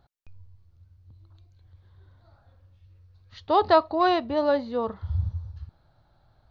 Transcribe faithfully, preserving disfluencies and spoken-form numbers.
что такое белозер